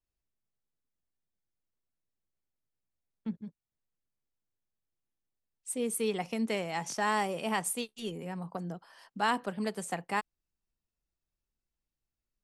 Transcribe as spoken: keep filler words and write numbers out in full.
Sí, sí, la gente allá es así, digamos, cuando vas, por ejemplo, te acercás